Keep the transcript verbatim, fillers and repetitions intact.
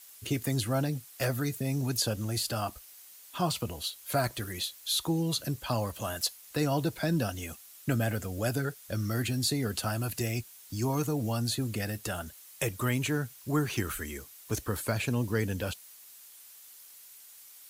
keep things running, everything would suddenly stop. Hospitals, factories, schools, and power plants, they all depend on you. No matter the weather, emergency, or time of day, you're the ones who get it done. At Grainger, we're here for you with professional-grade industrial